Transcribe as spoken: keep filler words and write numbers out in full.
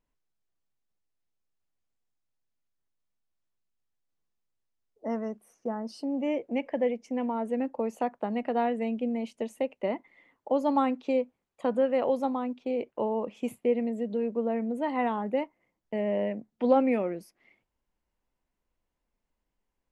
Evet, yani, şimdi ne kadar içine malzeme koysak da, ne kadar zenginleştirsek de o zamanki tadı ve o zamanki o hislerimizi, duygularımızı herhâlde, eee, bulamıyoruz.